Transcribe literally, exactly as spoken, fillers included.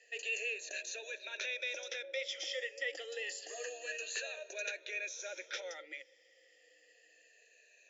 Make it his. So if my name ain't on that bitch, you shouldn't make a list. Roll the windows up when I get inside the car I'm in.